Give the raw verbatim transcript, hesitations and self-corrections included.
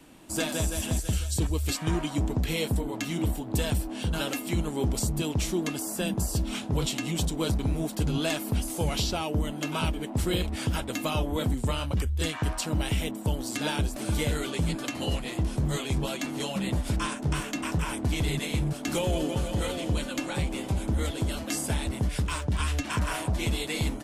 So if it's new to you, prepare for a beautiful death. Not a funeral, but still true in a sense. What you used to has been moved to the left. Before I shower and I'm out of the crib, I devour every rhyme I could think and turn my headphones as loud as they get. Early in the morning, early while you're yawning, I, I, I, I get it in. Go early when I'm writing, early I'm reciting, I, I, I, I get it in.